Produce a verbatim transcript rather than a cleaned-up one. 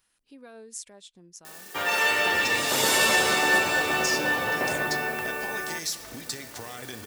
He rose, stretched himself. At Polygase, we take pride in